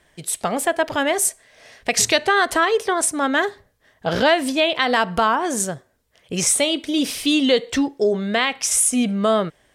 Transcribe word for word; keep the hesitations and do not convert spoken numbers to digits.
Et tu penses à ta promesse? Fait que ce que tu as en tête là, en ce moment, reviens à la base et simplifie le tout au maximum.